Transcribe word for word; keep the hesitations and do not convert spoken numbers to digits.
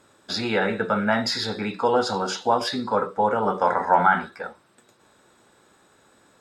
Masia i dependències agrícoles a les quals s'incorpora la torre romànica.